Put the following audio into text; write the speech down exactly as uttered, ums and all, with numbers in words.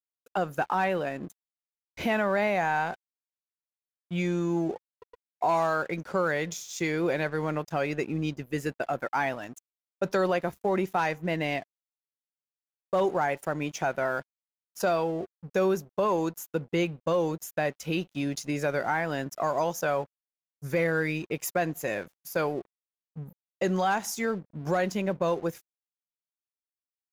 of the island. Panarea, you are encouraged to, and everyone will tell you that you need to visit the other islands, but they're like a forty-five minute boat ride from each other. So those boats, the big boats that take you to these other islands, are also very expensive. So unless you're renting a boat with